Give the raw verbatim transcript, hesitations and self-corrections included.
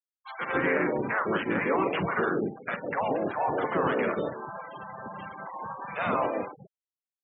Every day on Twitter at Golf Talk America. Now,